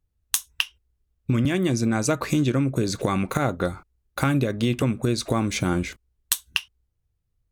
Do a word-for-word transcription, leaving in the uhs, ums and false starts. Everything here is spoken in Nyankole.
Munyanyazi naza kuhingira omu kwezi kwa mukaaga kandi agiita omu kwezi kwa mushanju.